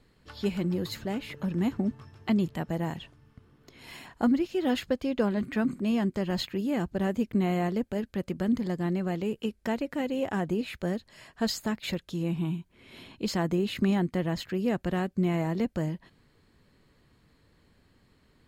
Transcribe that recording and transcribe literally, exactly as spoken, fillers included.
यह है news flash और मैं हूं अनीता बरार। अमेरिकी राष्ट्रपति डोनाल्ड ट्रंप ने अंतर्राष्ट्रीय आपराधिक न्यायालय पर प्रतिबंध लगाने वाले एक कार्यकारी आदेश पर हस्ताक्षर किए हैं। इस आदेश में अंतर्राष्ट्रीय अपराध न्यायालय पर